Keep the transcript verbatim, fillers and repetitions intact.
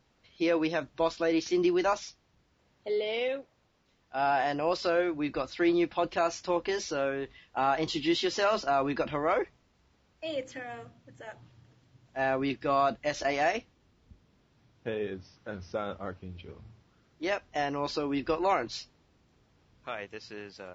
Here we have Boss Lady Cindy with us. Hello. Uh, and also, we've got three new podcast talkers, so uh, introduce yourselves. Uh, we've got Haro. Hey, it's Haro. What's up? Uh, we've got S A A. Hey, it's Silent Archangel. Yep, and also we've got Lawrence. Hi, this is uh,